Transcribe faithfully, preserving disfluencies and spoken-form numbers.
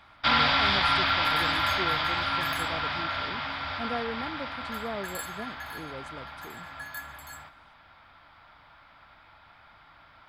I know I have stood by when informed and affronted other people, and I remember pretty well what that always led to.